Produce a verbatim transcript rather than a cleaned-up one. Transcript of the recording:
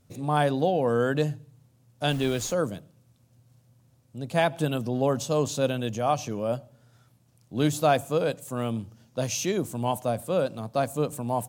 my Lord unto his servant. And the captain of the Lord's host said unto Joshua, Loose thy foot from thy shoe from off thy foot, not thy foot from off